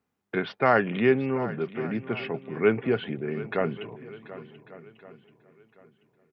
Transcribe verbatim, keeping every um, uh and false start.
Está lleno de felices ocurrencias y de encanto.